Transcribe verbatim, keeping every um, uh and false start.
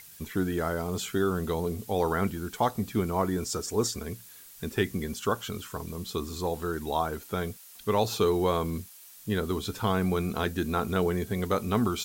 through the ionosphere and going all around you. They're talking to an audience that's listening and taking instructions from them. So this is all very live thing. But also, um, you know, there was a time when I did not know anything about numbers